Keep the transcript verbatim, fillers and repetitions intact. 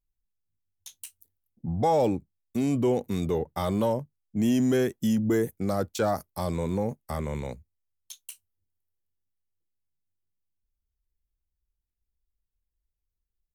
Bọọlụ ndụ ndụ anọ n'ime igbe na-acha anụnụ anụnụ.